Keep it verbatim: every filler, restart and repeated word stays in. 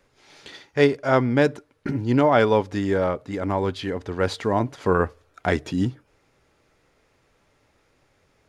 Hey, um, Med, you know I love the uh, the analogy of the restaurant for I T.